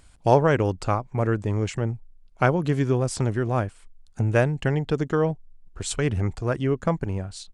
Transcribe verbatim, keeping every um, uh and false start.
"All right, old top," muttered the Englishman. "I will give you the lesson of your life," and then, turning to the girl, "persuade him to let you accompany us."